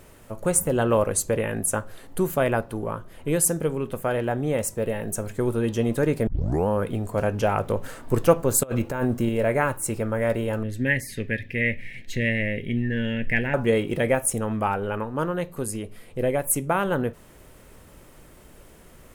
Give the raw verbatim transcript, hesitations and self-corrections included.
Questa è la loro esperienza, tu fai la tua. E io ho sempre voluto fare la mia esperienza, perché ho avuto dei genitori che mi hanno incoraggiato. Purtroppo so di tanti ragazzi che magari hanno smesso perché c'è in Calabria i ragazzi non ballano, ma non è così. I ragazzi ballano e